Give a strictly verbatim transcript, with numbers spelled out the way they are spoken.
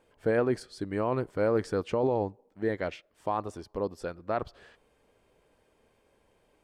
Fēliksu Simeoni, Fēliksu El Čolo un vienkārši fantastisks producenta darbs.